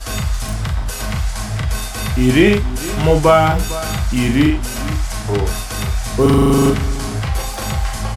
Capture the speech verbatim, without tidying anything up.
iri mụbaa iri o